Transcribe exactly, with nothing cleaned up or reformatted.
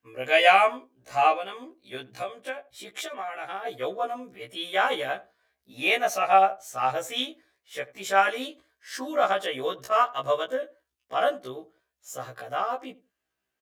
मृगयां धावनं युद्धं च शिक्षमाणः यौवनं व्यतीयाय येन सः साहसी शक्तिशाली शूरः च योद्धा अभवत्, परन्तु सः कदापि